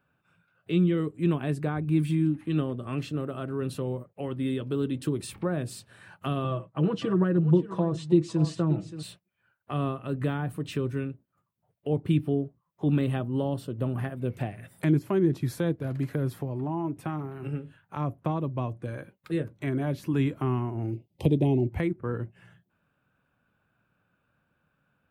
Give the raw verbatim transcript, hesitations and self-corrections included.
in your, you know, as God gives you, you know, the unction or the utterance or or the ability to express, uh, I want you to write a book called Sticks and Stones, uh, a guide for children or people who may have lost or don't have their path. And it's funny that you said that, because for a long time, mm-hmm. I've thought about that. Yeah. And actually um, put it down on paper.